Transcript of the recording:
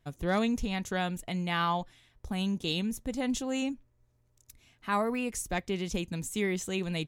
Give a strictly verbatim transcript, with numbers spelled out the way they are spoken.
of throwing tantrums and now playing games potentially. How are we expected to take them seriously when they